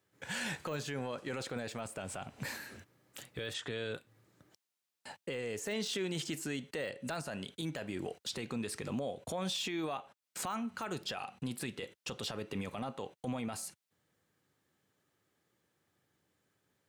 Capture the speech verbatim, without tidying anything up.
今週もよろしくお願いします。ダンさんよろしく。えー、先週に引き続いてダンさんにインタビューをしていくんですけども、今週はファンカルチャーについてちょっと喋ってみようかなと思います。